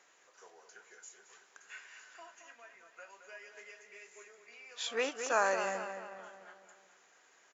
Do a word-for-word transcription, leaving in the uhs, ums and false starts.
Швейцария.